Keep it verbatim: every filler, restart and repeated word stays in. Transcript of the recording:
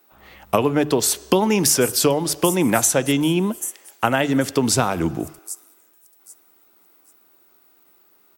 Ale robíme to s plným srdcom, s plným nasadením a nájdeme v tom záľubu.